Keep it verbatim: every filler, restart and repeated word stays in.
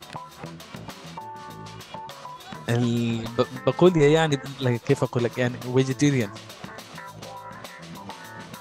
ال... ب... بقول يعني كيف اقول لك يعني فيجيتيريان.